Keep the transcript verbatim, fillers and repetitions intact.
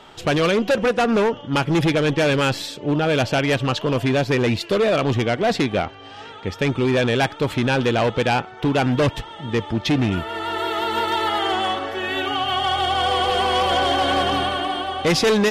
Española, interpretando magníficamente además una de las arias más conocidas de la historia de la música clásica, que está incluida en el acto final de la ópera Turandot de Puccini. Es el